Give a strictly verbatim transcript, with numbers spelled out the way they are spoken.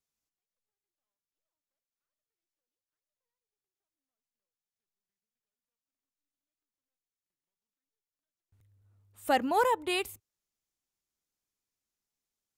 For more updates,